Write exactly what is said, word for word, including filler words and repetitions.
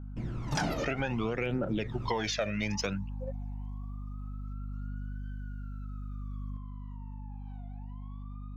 Sufrimendu horren lekuko izan nintzen.